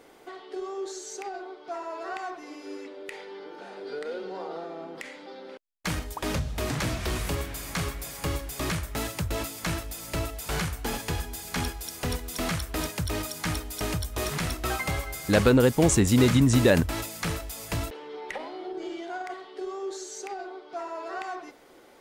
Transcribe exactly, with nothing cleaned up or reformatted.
Tout ce paradis de moi. La bonne réponse est Zinedine Zidane.